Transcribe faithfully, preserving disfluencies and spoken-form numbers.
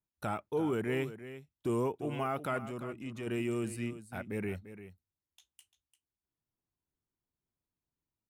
ka o were too ụmụaka jụrụ ijere ya ozi akpịrị.